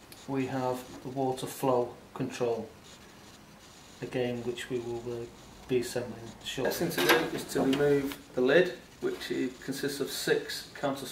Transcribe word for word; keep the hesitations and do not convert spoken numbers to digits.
we have the water flow control, again which we will uh, be assembling shortly. The next thing to do is to remove the lid, which consists of six counter